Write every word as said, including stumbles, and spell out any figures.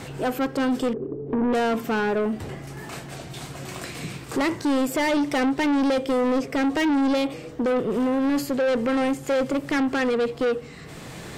e ha fatto anche il faro. La chiesa, il campanile, che nel campanile non so, dovrebbero essere tre campane perché